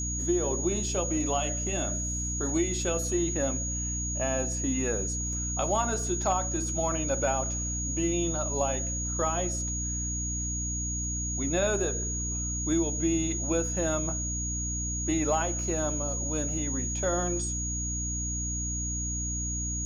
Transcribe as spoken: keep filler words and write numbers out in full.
revealed, we shall be like him, for we shall see him as he is. I want us to talk this morning about being like Christ. We know that we will be with him, be like him when he returns.